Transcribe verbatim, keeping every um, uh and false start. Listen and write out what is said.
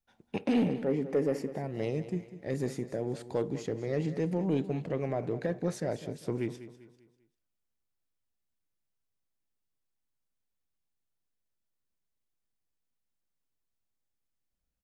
Para a gente exercitar a mente, exercitar os códigos também, a gente evolui como programador. O que é que você acha sobre isso?